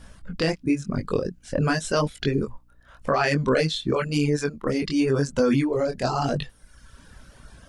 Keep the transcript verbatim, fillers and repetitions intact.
Protect these, my goods, and myself too, for I embrace your knees and pray to you as though you were a god.